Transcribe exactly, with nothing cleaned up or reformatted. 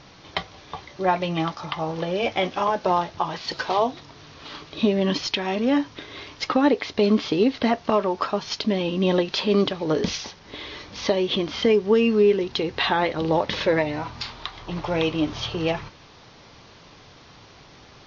rubbing alcohol there, and I buy Isocol here in Australia. It's quite expensive. That bottle cost me nearly ten dollars. So you can see we really do pay a lot for our ingredients here.